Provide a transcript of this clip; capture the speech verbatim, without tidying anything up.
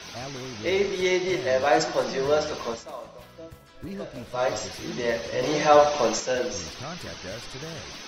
A B A D advises consumers to consult a doctor for advice if they have any health concerns. Contact us today.